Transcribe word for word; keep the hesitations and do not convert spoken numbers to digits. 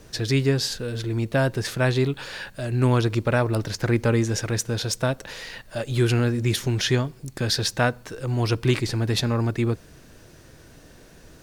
Les illes és limitat, és fràgil, no és equiparable a altres territoris de la resta de l'Estat i és una disfunció que l'Estat mos apliqui la mateixa normativa.